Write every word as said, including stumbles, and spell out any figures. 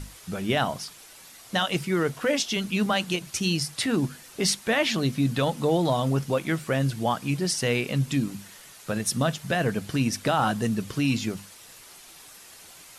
everybody else. Now, if you're a Christian, you might get teased too, especially if you don't go along with what your friends want you to say and do. But it's much better to please God than to please your